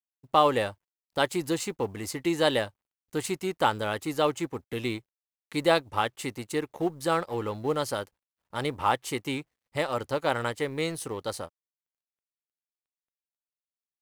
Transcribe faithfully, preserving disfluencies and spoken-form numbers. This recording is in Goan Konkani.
पावल्या, ताची जशी पब्लिसिटी जाल्या तशी ती तांदळाची जावची पडटली कित्याक भात शेतीचेर खूब जाण अवलंबून आसात आनी भात शेती हें अर्थकारणाचें मेन स्रोत आसा.